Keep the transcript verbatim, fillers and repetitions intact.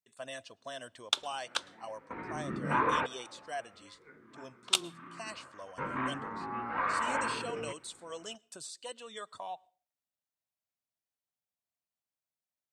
financial planner to apply our proprietary eighty-eight strategies to improve cash flow on your rentals. See the show notes for a link to schedule your call.